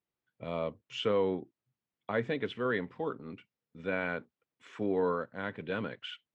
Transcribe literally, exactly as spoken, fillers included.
Uh, so I think it's very important that for academics